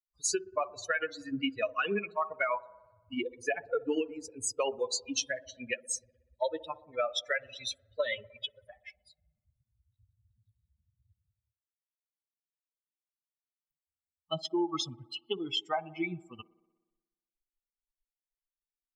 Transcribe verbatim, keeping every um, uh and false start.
about the strategies in detail. I'm going to talk about the exact abilities and spell books each faction gets. I'll be talking about strategies for playing each of the factions. Let's go over some particular strategy for the